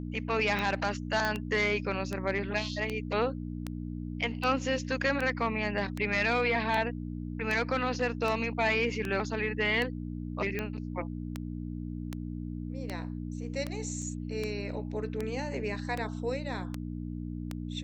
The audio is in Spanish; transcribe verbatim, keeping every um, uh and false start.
tipo viajar bastante y conocer varios lugares y todo. Entonces, ¿tú qué me recomiendas? ¿Primero viajar, primero conocer todo mi país y luego salir de él? ¿O ir de un solo? Mira, si tenés eh, oportunidad de viajar afuera,